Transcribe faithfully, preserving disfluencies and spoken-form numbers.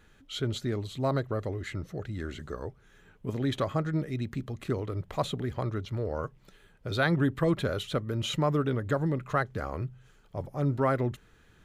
since the Islamic Revolution forty years ago, with at least one hundred eighty people killed and possibly hundreds more, as angry protests have been smothered in a government crackdown of unbridled